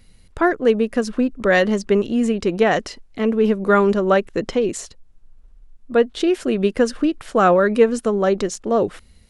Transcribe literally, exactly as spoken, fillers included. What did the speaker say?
partly because wheat bread has been easy to get and we have grown to like the taste, but chiefly because wheat flour gives the lightest loaf,